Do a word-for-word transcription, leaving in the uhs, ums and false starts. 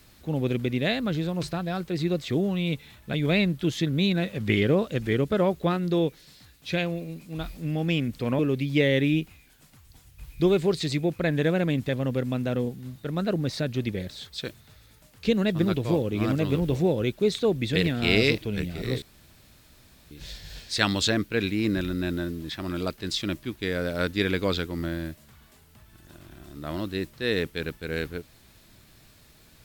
Qualcuno potrebbe dire, eh, ma ci sono state altre situazioni, la Juventus, il Milan, è vero, è vero, però quando c'è un, una, un momento, no? Quello di ieri, dove forse si può prendere veramente per mandare, per mandare un messaggio diverso, sì. che non è sono venuto fuori, non che non è venuto fuori. fuori, e questo bisogna perché, sottolinearlo. Perché siamo sempre lì, nel, nel, diciamo, nell'attenzione più che a, a dire le cose come andavano dette, per... per, per